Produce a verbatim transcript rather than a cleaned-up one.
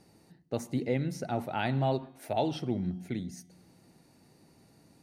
dass die Ems auf einmal falsch rum fließt.